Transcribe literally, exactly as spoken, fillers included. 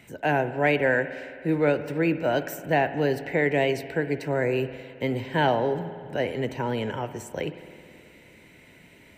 a writer who wrote three books. That was Paradise, Purgatory, and Hell, but in Italian, obviously.